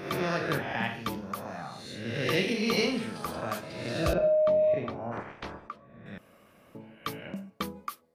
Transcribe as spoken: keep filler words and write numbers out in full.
It's not like they're hacking you around. They can be dangerous, but